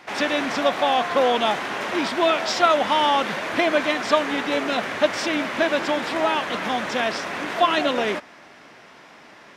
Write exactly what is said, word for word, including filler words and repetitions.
It into the far corner. He's worked so hard. Him against Onyedinma had seemed pivotal throughout the contest. Finally.